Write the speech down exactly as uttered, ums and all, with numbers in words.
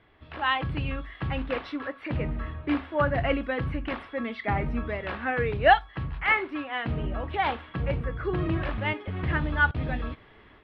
Fly to you and get you a ticket before the early bird tickets finish, guys. You better hurry up and D M me, okay? It's a cool new event. It's coming up. You're going to be